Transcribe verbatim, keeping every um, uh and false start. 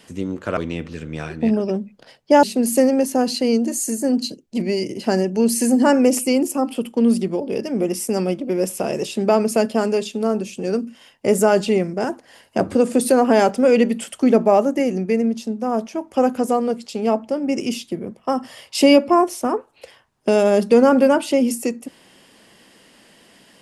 İstediğim kadar oynayabilirim yani. Umarım. Ya şimdi senin mesela şeyinde sizin ç- gibi hani bu sizin hem mesleğiniz hem tutkunuz gibi oluyor değil mi? Böyle sinema gibi vesaire. Şimdi ben mesela kendi açımdan düşünüyorum. Eczacıyım ben. Hı Ya hı. profesyonel hayatıma öyle bir tutkuyla bağlı değilim. Benim için daha çok para kazanmak için yaptığım bir iş gibi. Ha şey yaparsam e, dönem dönem şey hissettim.